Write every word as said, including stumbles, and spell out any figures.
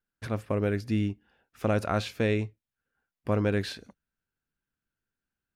paramedics die vanuit A C V paramedics